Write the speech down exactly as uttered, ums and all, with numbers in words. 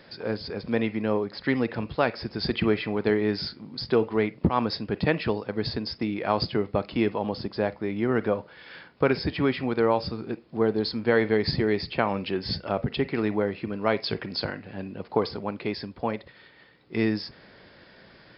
as, as many of you know, extremely complex. It's a situation where there is still great promise and potential ever since the ouster of Bakiyev almost exactly a year ago. But a situation where there also where there's some very, very serious challenges, uh, particularly where human rights are concerned. And of course, the one case in point is